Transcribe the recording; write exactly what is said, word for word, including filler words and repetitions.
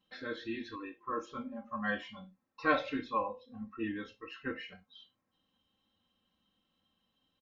Access easily person information, test results, and previous prescriptions.